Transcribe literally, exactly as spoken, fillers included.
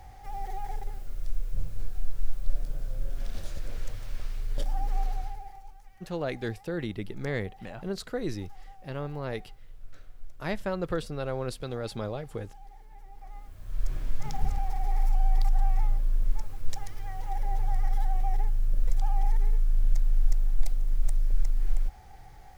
Until like they're thirty to get married. Yeah. And it's crazy. And I'm like, I found the person that I want to spend the rest of my life with.